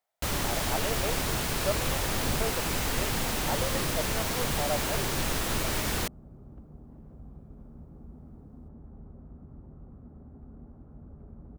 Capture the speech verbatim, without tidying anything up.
ᱟᱨ ᱟᱞᱮ ᱞᱮ ᱠᱟᱹᱢᱤ ᱦᱚᱪᱚᱭ ᱞᱟᱹᱜᱤᱫ ᱛᱮ ᱟᱞᱮ ᱨᱮᱱ ᱠᱟᱹᱢᱤᱭᱟᱹ ᱠᱚ ᱥᱟᱨᱟ ᱜᱷᱟᱹᱲᱤᱡ